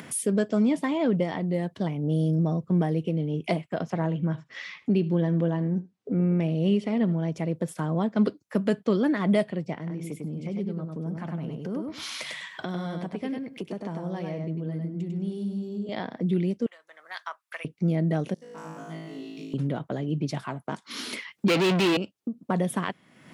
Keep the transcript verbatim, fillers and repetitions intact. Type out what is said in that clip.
Sebetulnya saya udah ada planning mau kembali ke Indone eh, ke Australia maaf, di bulan-bulan Mei saya udah mulai cari pesawat, kebe kebetulan ada kerjaan di sini, saya juga mau pulang karena itu. Eee, tapi kan kita tahu lah ya di bulan Juni, ya Juli itu udah benar-benar outbreak-nya Delta di Indo, apalagi di Jakarta. Jadi di pada saat